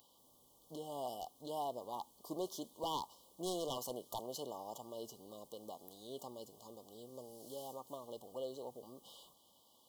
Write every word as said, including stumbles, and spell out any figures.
แย่แย่แบบว่าคือไม่คิดว่านี่เราสนิทกันไม่ใช่หรอทำไมถึงมาเป็นแบบนี้ทำไมถึงทำแบบนี้มันแย่มากๆเลยผมก็เลยรู้สึกว่าผม